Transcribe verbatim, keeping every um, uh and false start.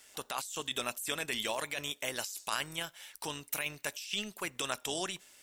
Il tasso di donazione degli organi è la Spagna, con trentacinque donatori